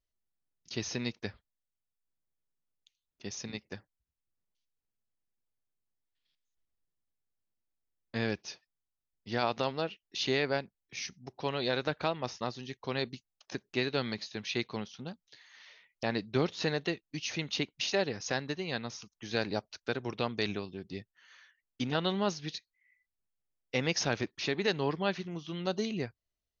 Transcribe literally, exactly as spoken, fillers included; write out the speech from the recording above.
Kesinlikle. Kesinlikle. Evet. Ya adamlar şeye ben şu, bu konu yarıda kalmasın. Az önceki konuya bir tık geri dönmek istiyorum şey konusunda. Yani dört senede üç film çekmişler ya. Sen dedin ya nasıl güzel yaptıkları buradan belli oluyor diye. İnanılmaz bir emek sarf etmişler. Bir de normal film uzunluğunda değil ya.